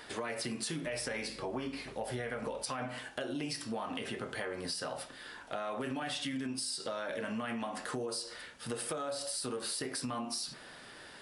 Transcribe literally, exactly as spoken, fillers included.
Writing two essays per week, or if you haven't got time, at least one if you're preparing yourself. Uh, with my students uh, in a nine month course, for the first sort of six months,